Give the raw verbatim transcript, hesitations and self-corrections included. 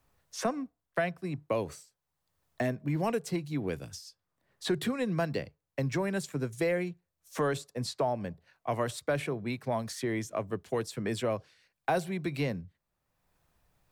Some, frankly, both. And we want to take you with us. So tune in Monday and join us for the very first installment of our special week-long series of reports from Israel as we begin